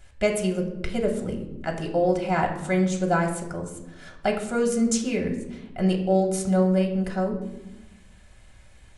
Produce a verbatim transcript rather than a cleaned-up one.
Betsy looked pitifully at the old hat fringed with icicles, like frozen tears, and the old snow-laden coat.